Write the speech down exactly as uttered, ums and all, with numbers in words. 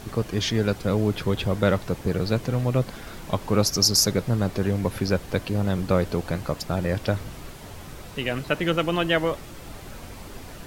és illetve úgy, hogyha beraktad például az Ethereumodat, akkor azt az összeget nem Ethereumba fizette ki, hanem D A I token kapnál érte. Igen, tehát igazából nagyjából